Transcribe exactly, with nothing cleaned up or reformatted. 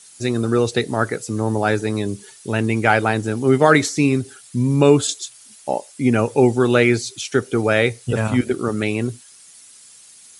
in the real estate market, some normalizing in lending guidelines. And we've already seen most, you know, overlays stripped away, the yeah. few that remain.